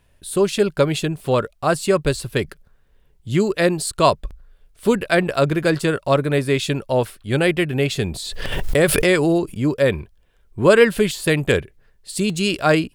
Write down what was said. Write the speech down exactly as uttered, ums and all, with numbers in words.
social commission for Asia Pacific, యుఎన్స్కాప్, food and agriculture organisation of United nations, FAO UN, world fish centre, CGI